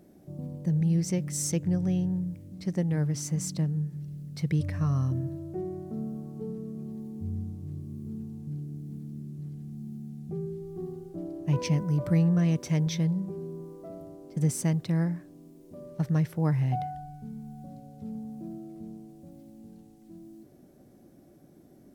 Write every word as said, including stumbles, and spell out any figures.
the music signaling to the nervous system to be calm. I gently bring my attention to the center of my forehead.